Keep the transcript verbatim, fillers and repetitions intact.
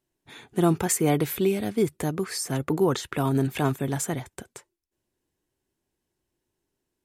när de passerade flera vita bussar på gårdsplanen framför lasarettet.